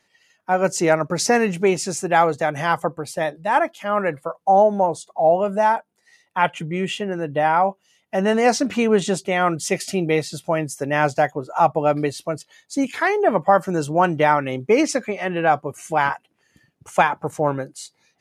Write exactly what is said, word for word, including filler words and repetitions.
Uh, let's see, on a percentage basis, the Dow was down half a percent. That accounted for almost all of that attribution in the Dow. And then the S and P was just down sixteen basis points. The NASDAQ was up eleven basis points. So you kind of, apart from this one down name, basically ended up with flat, flat performance.